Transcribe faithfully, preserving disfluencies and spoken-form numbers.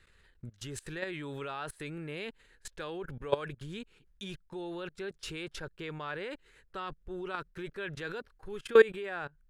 जिसलै युवराज सिंह ने Stuart broad गी इक ओवर च छे छक्के मारे तां पूरा क्रिकट जगत खुश होई गेआ।